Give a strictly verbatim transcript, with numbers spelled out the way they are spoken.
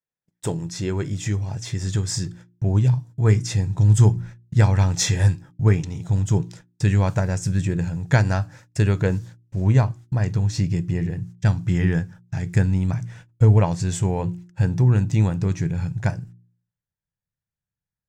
总结为一句话，其实就是不要为钱工作，要让钱为你工作。这句话大家是不是觉得很干啊？这就跟不要卖东西给别人，让别人来跟你买。而我老实说，很多人听完都觉得很干。